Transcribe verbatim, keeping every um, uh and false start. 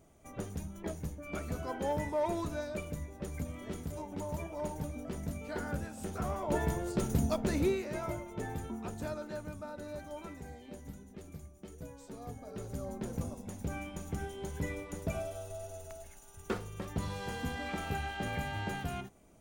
Here come old Moses, old Moses, carrying his stones up the hill. I'm telling everybody they're gonna need somebody on their own.